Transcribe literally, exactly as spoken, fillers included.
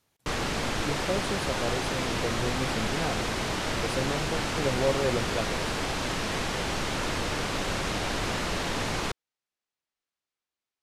Los cauces aparecen con líneas empinadas, especialmente en los bordes de los cráteres.